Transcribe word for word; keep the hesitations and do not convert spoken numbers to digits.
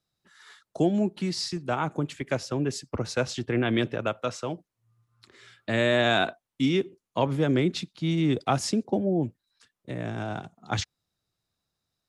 Como que se dá a quantificação desse processo de treinamento e adaptação? É, e, obviamente, que assim como é, as